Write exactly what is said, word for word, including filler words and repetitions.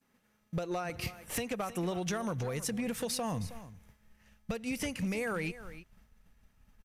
But like, think about the little drummer boy. It's a beautiful song. But do you think Mary